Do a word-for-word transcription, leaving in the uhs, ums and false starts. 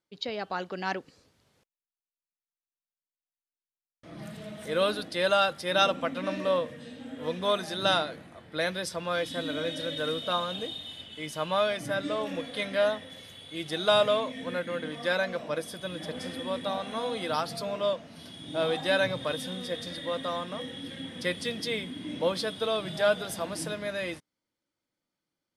పిచ్చయ్య పాల్గొన్నారు. ఈరోజు చేలా చీరాల పట్టణంలో ఒంగోలు జిల్లా ప్లేనరీ సమావేశాలు నిర్వహించడం జరుగుతూ ఉంది. ఈ సమావేశాల్లో ముఖ్యంగా ఈ జిల్లాలో ఉన్నటువంటి విద్యారంగ పరిస్థితులను చర్చించబోతా ఉన్నాం. ఈ రాష్ట్రంలో విద్యారంగ పరిస్థితులను చర్చించబోతా ఉన్నాం. చర్చించి భవిష్యత్తులో విద్యార్థుల సమస్యల మీద